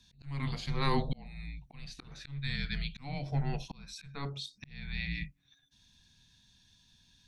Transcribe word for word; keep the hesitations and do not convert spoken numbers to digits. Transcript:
tema relacionado con, con instalación de, de micrófonos o de setups, eh, de,